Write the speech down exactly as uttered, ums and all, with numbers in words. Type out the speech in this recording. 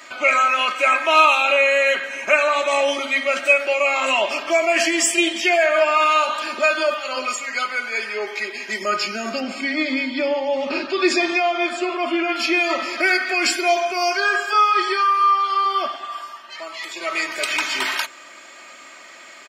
Quella notte al mare e la paura di quel temporale come ci stringeva le tue parole sui capelli e gli occhi, immaginando un figlio, tu disegnavi il suo profilo in cielo e poi strappavi il foglio. Quanto si lamenta Gigi.